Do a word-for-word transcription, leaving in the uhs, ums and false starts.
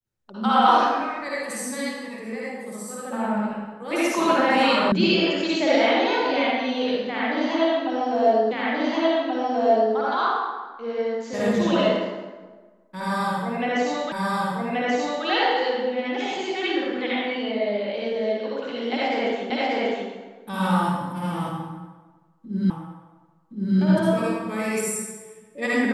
اه، بعمل الاسماك متخصصة. بسكوت هدية. دي رخيصة الآنية، يعني بنعملها لما ال- بنعملها لما ال- المرأة آه، ت- تولد. اه لما تولد لما تولد بنحتفل وبنعمل آه، ال- الأك- الأكلة دي الأكلة دي. اه اه. مم. طب كويس.